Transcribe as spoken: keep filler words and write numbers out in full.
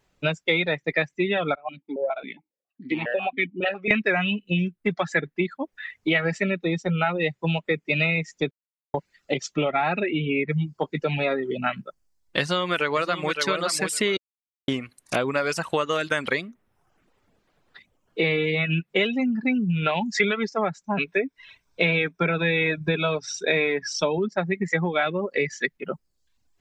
Tienes que ir a este castillo a hablar con este guardia. Tienes yeah. como que más bien te dan un tipo acertijo y a veces no te dicen nada y es como que tienes que explorar y ir un poquito muy adivinando. Eso me recuerda Eso me mucho, recuerda no sé mucho. si alguna vez has jugado Elden Ring. En Elden Ring no, sí lo he visto bastante, eh, pero de, de los eh, Souls, así que sí he jugado, es Sekiro.